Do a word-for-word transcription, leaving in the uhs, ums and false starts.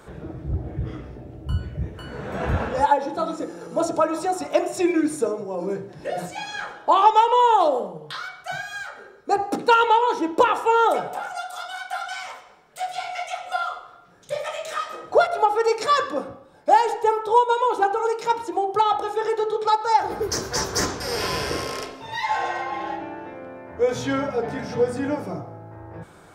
Ah, je t'en dis, moi c'est pas Lucien, c'est M C Luce, hein, moi, ouais. Lucien! Oh, maman! Attends! Mais putain, maman, j'ai pas faim! Tu parles autrement, ta mère! Tu viens immédiatement! Je t'ai fait des crêpes! Quoi, tu m'as fait des crêpes? Eh, hey, je t'aime trop, maman, j'adore les crêpes, c'est mon plat préféré de toute la terre! Monsieur a-t-il choisi le vin?